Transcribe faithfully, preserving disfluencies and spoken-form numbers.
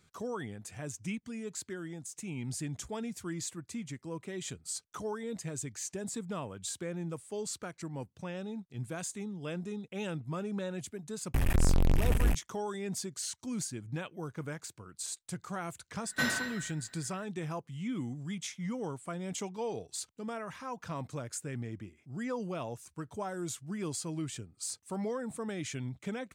Corient has deeply experienced teams in twenty-three strategic locations. Corient has extensive knowledge spanning the full spectrum of planning, investing, lending, and money management disciplines. Leverage Corient's exclusive network of experts to craft custom solutions designed to help you reach your financial goals, no matter how complex they may be. Real wealth requires real solutions. For more information, connect